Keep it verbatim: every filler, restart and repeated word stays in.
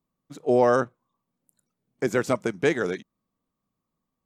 or is there something bigger that